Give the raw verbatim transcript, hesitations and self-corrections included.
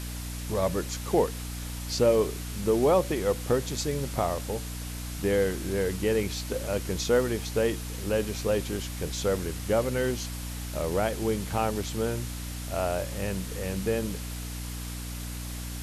Robert's court. So the wealthy are purchasing the powerful. They're, they're getting st uh, conservative state legislatures, conservative governors, uh, right-wing congressmen, uh, and, and then